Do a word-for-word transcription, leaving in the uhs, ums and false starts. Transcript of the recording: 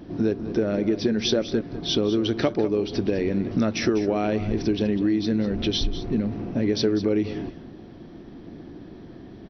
that uh, gets intercepted. So there was a couple of those today, and not sure why, if there's any reason, or just, you know, I guess everybody